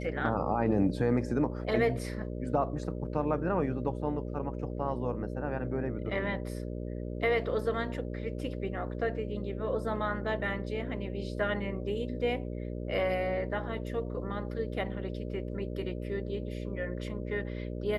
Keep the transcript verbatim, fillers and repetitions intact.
mesela. Ha, aynen söylemek istedim o. Yani Evet, yüzde altmışlık kurtarılabilir ama yüzde doksanlık kurtarmak çok daha zor mesela. Yani böyle bir durum. evet. Evet, o zaman çok kritik bir nokta. Dediğin gibi o zaman da bence hani vicdanen değil de e, daha çok mantıken hareket etmek gerekiyor diye düşünüyorum. Çünkü diğer